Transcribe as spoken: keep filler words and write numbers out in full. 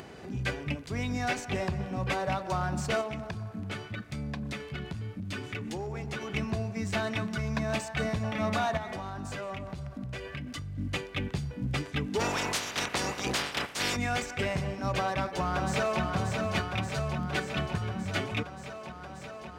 You gonna bring your stem, no better go on so. If you go into the movies and you bring your stem, no better go on so. If you go into the movies, bring your stem, no better go on so.